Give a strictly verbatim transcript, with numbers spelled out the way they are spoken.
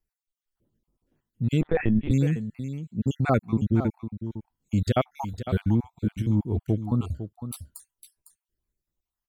Níbẹ̀ ni nígbà gbogbo ìjápọ̀ pẹ̀lú ojú òpópónà.